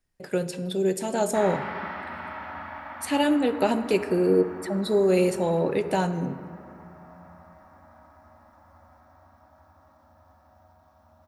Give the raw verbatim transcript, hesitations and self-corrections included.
그런 장소를 찾아서 사람들과 함께 그 장소에서 일단